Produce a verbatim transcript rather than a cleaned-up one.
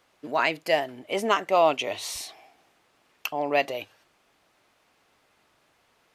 what I've done. Isn't that gorgeous already?